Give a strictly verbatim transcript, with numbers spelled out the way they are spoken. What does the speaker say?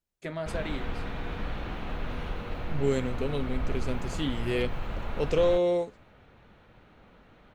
¿Qué más harías? Bueno, todos muy interesante. Sí, eh, otro